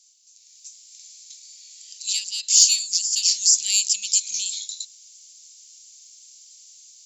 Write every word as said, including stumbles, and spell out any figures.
Я вообще уже сажусь на этими детьми.